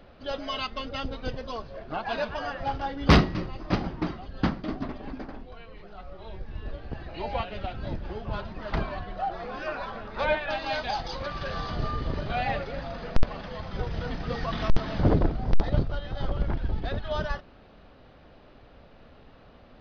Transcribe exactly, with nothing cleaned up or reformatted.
Yan marathon time to take it off. Allez, pendant que la maille Go back in that. Go back in that. Go ahead. I don't study that. Let's do all that.